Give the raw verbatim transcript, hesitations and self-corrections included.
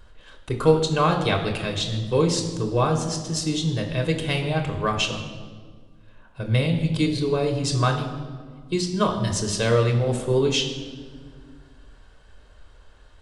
The court denied the application and voiced the wisest decision that ever came out of Russia. A man who gives away his money is not necessarily more foolish